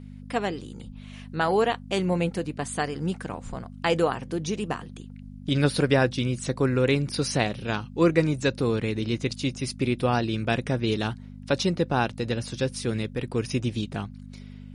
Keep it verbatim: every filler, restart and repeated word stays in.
Cavallini. Ma ora è il momento di passare il microfono a Edoardo Giribaldi. Il nostro viaggio inizia con Lorenzo Serra, organizzatore degli esercizi spirituali in barca a vela, facente parte dell'associazione Percorsi di Vita.